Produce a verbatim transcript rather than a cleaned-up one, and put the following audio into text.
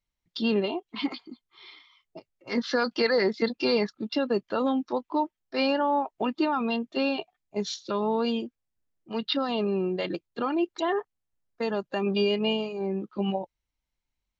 Kile. Eso quiere decir que escucho de todo un poco, pero últimamente estoy mucho en la electrónica, pero también en como